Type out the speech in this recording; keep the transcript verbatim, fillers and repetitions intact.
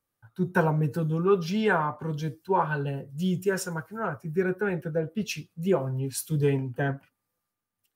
tutta la metodologia progettuale di I T S macchine aeronautiche direttamente dal P C di ogni studente.